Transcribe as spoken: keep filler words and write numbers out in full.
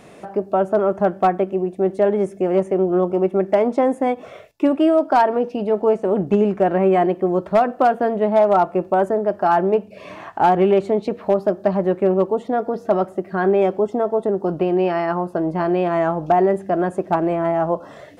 आपके पर्सन और third party के बीच में चल रही, जिसकी वजह से उन लोगों के बीच में टेंशन्स हैं, क्योंकि वो कार्मिक चीज़ों को इस वक्त डील कर रहे हैं। यानी कि वो थर्ड पर्सन जो है वो आपके पर्सन का कार्मिक रिलेशनशिप हो सकता है, जो कि उनको कुछ ना कुछ सबक सिखाने या कुछ ना कुछ उनको देने आया हो, समझाने आया हो, बैलेंस करना सिखाने आया हो।